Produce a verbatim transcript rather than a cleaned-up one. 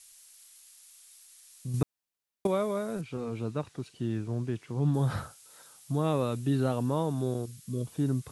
Bah, ouais, ouais, je j'adore tout ce qui est zombie, tu vois? Moi moi, heu, bizarrement, mon mon film